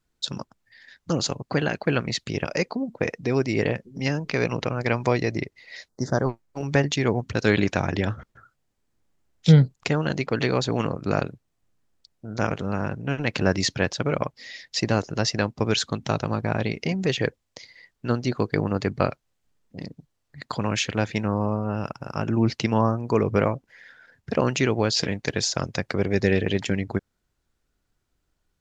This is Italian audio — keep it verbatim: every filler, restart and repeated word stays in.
Insomma, non lo so, quella- quello mi ispira. E comunque devo dire, mi è anche venuta una gran voglia di, di fare un, un bel giro completo dell'Italia, Mm. che è una di quelle cose, uno la- la- la- non è che la disprezza, però si dà, la si dà un po' per scontata magari. E invece non dico che uno debba eh, conoscerla fino a- all'ultimo angolo, però, però un giro può essere interessante anche per vedere le regioni in cui